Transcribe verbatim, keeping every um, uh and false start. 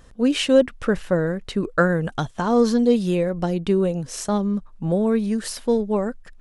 We should prefer to earn a thousand a year by doing some more useful work